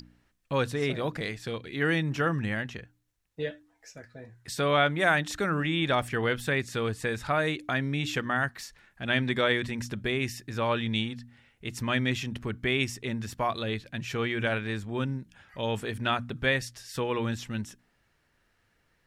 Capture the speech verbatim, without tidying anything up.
Oh, it's eight. So, okay, so you're in Germany, aren't you? Yeah, exactly. So, um, yeah, I'm just going to read off your website. So it says, "Hi, I'm Misha Marks, and I'm the guy who thinks the bass is all you need. It's my mission to put bass in the spotlight and show you that it is one of, if not the best, solo instruments